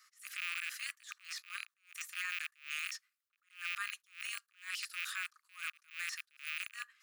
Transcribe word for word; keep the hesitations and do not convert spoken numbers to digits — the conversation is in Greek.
Στη φιλογραφία της Wiseman με τις τριάντα ταινίες, περιλαμβάνει και δύο τουλάχιστον hardcore από τα μέσα του ενενήντα